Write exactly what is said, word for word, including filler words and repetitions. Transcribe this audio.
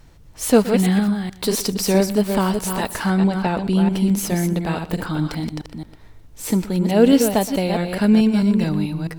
So for now, just observe the thoughts that come without being concerned about the content. Simply notice that they are coming and going.